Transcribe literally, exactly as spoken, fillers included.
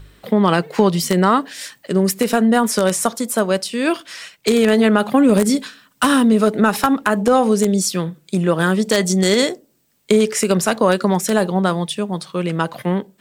dans la cour du Sénat. Et donc Stéphane Bern serait sorti de sa voiture et Emmanuel Macron lui aurait dit « Ah, mais votre, ma femme adore vos émissions ». Il l'aurait invité à dîner et c'est comme ça qu'aurait commencé la grande aventure entre les Macron